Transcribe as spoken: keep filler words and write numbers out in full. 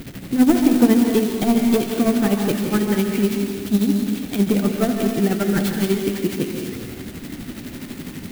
Number sequence is S eight four five six one nine three P and date of birth is eleven March nineteen sixty-six.